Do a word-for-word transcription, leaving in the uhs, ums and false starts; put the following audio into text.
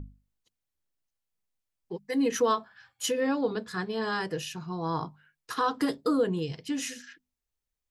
我跟你说，其实我们谈恋爱的时候啊，他更恶劣，就是